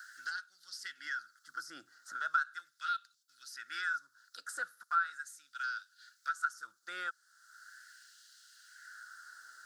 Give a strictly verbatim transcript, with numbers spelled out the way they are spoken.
dar com você mesmo? Tipo assim, você vai bater um papo com você mesmo? O que, que você faz, assim, pra passar seu tempo?